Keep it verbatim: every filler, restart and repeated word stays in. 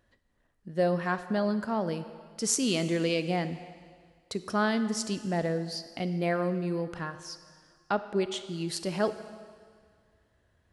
though half melancholy, to see Enderley again, to climb the steep meadows and narrow mule paths, up which he used to help